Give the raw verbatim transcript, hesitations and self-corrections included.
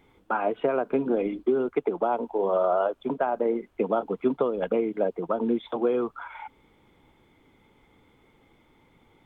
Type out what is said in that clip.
Tại sẽ là cái người đưa cái tiểu bang của chúng ta đây, tiểu bang của chúng tôi ở đây là tiểu bang New South Wales